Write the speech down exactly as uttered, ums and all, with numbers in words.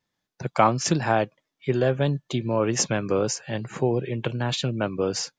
The council had eleven Timorese members and four international members.